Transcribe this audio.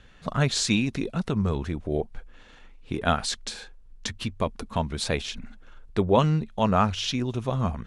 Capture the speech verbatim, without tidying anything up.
"I see the other Mouldiwarp," he asked, to keep up the conversation. "The one on our shield of arms.